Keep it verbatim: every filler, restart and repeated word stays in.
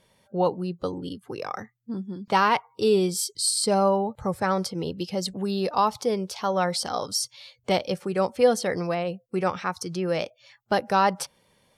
what we believe we are. Mm-hmm. That is so profound to me because we often tell ourselves that if we don't feel a certain way, we don't have to do it. But God